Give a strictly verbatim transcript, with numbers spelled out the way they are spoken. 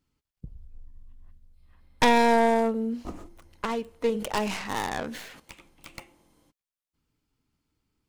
Um, I think I have.